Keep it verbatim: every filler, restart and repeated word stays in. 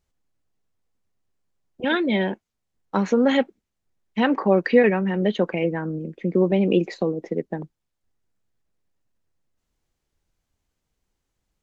Yani aslında hep hem korkuyorum hem de çok heyecanlıyım. Çünkü bu benim ilk solo tripim.